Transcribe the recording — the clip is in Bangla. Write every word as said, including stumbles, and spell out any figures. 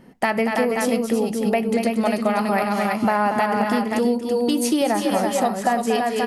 তাদেরকে হচ্ছে একটু ব্যাকডেটেড মনে করা হয় বা তাদেরকে একটু পিছিয়ে রাখা হয় সব কাজে,